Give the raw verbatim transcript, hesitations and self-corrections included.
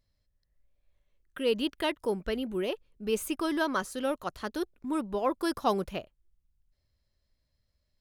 Credit card কোম্পানীবোৰে বেছিকৈ লোৱা মাচুলৰ কথাটোত মোৰ বৰকৈ খং উঠে।